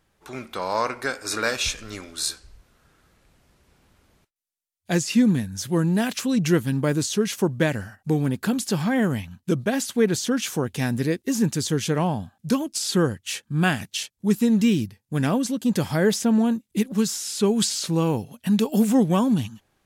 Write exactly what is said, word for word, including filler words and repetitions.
punto org slash news. As humans, we're naturally driven by the search for better. But when it comes to hiring, the best way to search for a candidate isn't to search at all. Don't search, match with Indeed. When I was looking to hire someone, it was so slow and overwhelming.